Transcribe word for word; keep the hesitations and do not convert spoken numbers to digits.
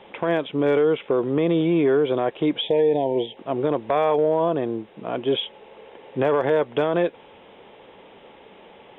transmitters for many years, and I keep saying I was I'm going to buy one, and I just never have done it.